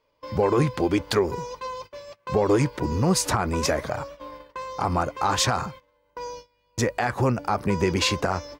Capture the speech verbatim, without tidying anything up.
বড়ই পবিত্র, বড়ই পুণ্যস্থানী জায়গা। আমার আশা যে এখন আপনি দেবী সীতা